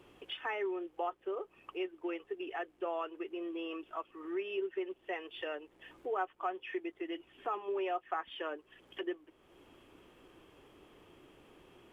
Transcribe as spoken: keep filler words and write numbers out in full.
Chiron bottle is going to be adorned with the names of real Vincentians who have contributed in some way or fashion to the